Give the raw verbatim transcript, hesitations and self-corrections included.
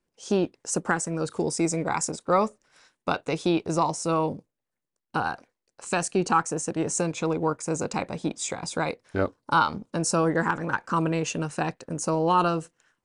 heat suppressing those cool season grasses growth, but the heat is also uh, fescue toxicity essentially works as a type of heat stress, right? Yep. Um, and so you're having that combination effect. And so a lot of